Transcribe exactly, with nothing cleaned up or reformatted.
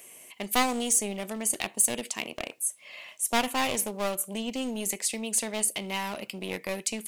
And follow me so you never miss an episode of Tiny Bites. Spotify is the world's leading music streaming service, and now it can be your go-to